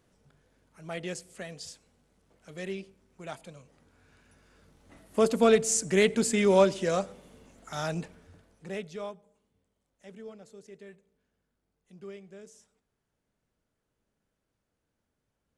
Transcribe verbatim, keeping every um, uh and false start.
And my dear friends, a very good afternoon. First of all, it's great to see you all here, and great job, everyone associated in doing this.